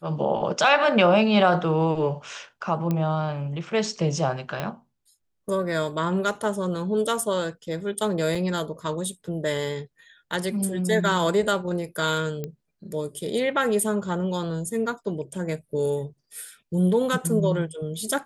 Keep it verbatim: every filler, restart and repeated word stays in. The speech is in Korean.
뭐 짧은 여행이라도 가보면 리프레시 되지 않을까요? 그러게요. 마음 같아서는 혼자서 이렇게 훌쩍 여행이라도 가고 싶은데, 아직 둘째가 음, 어리다 보니까 뭐 이렇게 일 박 이상 가는 거는 생각도 못 하겠고, 운동 같은 거를 음, 좀 시작해